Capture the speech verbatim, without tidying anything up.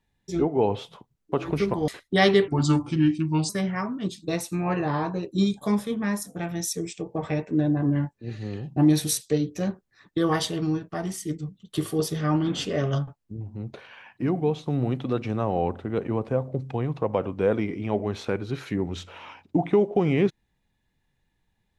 Eu gosto. Pode Muito continuar. bom. E aí depois eu queria que você realmente desse uma olhada e confirmasse para ver se eu estou correto, né, na minha, Uhum, na minha suspeita. Eu achei muito parecido, que fosse realmente ela. uhum. Eu gosto muito da Jenna Ortega, eu até acompanho o trabalho dela em em algumas séries e filmes. O que eu conheço